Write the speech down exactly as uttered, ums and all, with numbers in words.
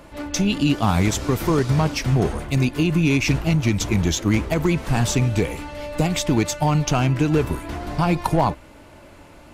T E I is preferred much more in the aviation engines industry every passing day, thanks to its on-time delivery, high quality,